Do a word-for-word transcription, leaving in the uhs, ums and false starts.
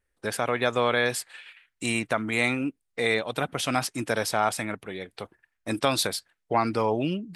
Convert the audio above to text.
desarrolladores y también eh, otras personas interesadas en el proyecto. Entonces, cuando un